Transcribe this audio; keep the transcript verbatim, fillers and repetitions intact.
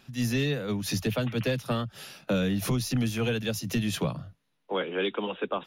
disait, ou c'est Stéphane peut-être, hein, euh, il faut aussi mesurer l'adversité du soir. Ouais, j'allais commencer par